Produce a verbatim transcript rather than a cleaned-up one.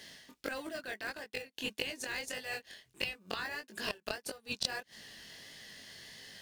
प्रौढ गटा खातीर कितेंय जाय जाल्यार तें बारांत घालपाचो विचार